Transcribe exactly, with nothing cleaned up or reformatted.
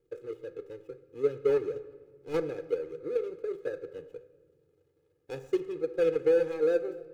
Definition of potential. You ain't there yet. I'm not there yet. We ain't even faced that potential. I see people playing at a very high level.